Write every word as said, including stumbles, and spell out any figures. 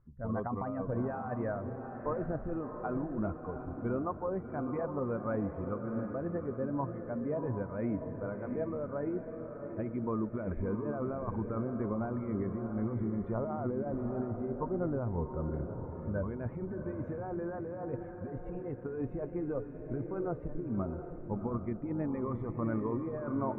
Una campaña solidaria. Podés hacer algunas cosas, pero no podés cambiarlo de raíz. Y lo que me parece que tenemos que cambiar es de raíz. Para cambiarlo de raíz hay que involucrarse. Ayer hablaba justamente con alguien que tiene un negocio y me decía, dale, dale, y yo le decía, ¿y por qué no le das vos también? Dale. Porque la gente te dice, dale, dale, dale, decí esto, decí aquello, después no se animan, o porque tienen negocios con el gobierno,